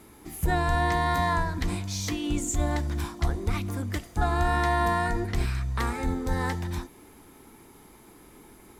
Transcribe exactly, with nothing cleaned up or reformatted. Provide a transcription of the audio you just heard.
Thumb, she's up all night for good fun. I'm up.